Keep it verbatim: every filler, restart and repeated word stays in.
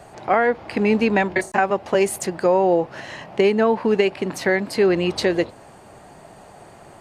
Our community members have a place to go. They know who they can turn to in each of the